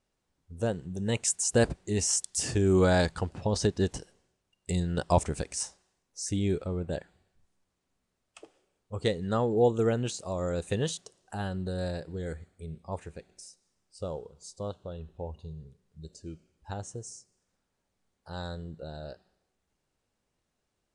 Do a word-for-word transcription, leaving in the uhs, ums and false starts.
Then the next step is to uh, composite it in After Effects. See you over there. Okay, now all the renders are uh, finished, and uh, we're in After Effects. So start by importing the two passes, and uh,